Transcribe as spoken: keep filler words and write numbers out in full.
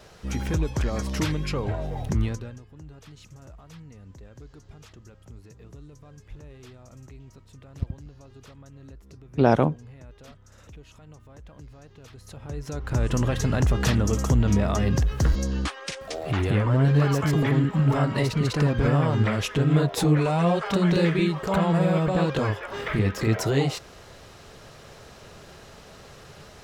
Die Philip Glass Truman Show. Ja, deine Runde hat nicht mal annähernd derbe gepuncht. Du bleibst nur sehr irrelevant Player. Im Gegensatz zu deiner Runde war sogar meine letzte Bewegung claro. härter. Du schrei noch weiter und weiter bis zur Heiserkeit und reicht dann einfach keine Rückrunde mehr ein. Ja, ja, meine letzten Runden waren echt nicht der Burner. Stimme zu laut und der Beat kaum hörbar, doch jetzt geht's richtig.